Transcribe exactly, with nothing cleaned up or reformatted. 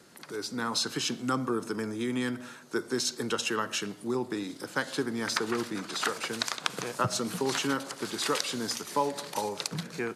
There's now sufficient number of them in the Union that this industrial action will be effective, and yes, there will be disruption. Okay. That's unfortunate. The disruption is the fault of